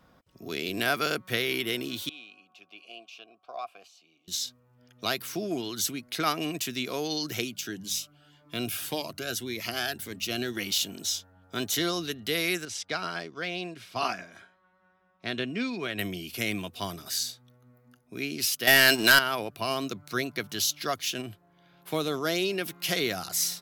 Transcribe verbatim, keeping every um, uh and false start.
We never paid any heed to the ancient prophecies. Like fools, we clung to the old hatreds and fought as we had for generations, until the day the sky rained fire, and a new enemy came upon us. We stand now upon the brink of destruction, for the reign of chaos